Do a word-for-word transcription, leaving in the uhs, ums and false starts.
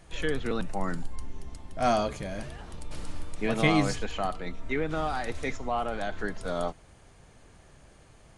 Sure, it's really important. Oh, okay. Even though I was just shopping. Even though I, it takes a lot of effort to